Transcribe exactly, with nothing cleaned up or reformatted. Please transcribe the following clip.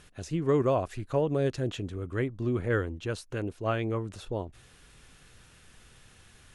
As he rode off, he called my attention to a great blue heron just then flying over the swamp.